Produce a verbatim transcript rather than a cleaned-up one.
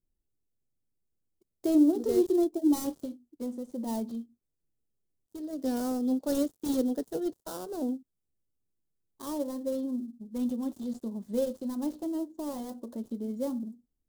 Tem muita De- gente na internet dessa cidade. Que legal, não conhecia, nunca tinha ouvido falar, não. Ah, ela vem, vende um monte de sorvete, ainda mais que é nessa época de dezembro.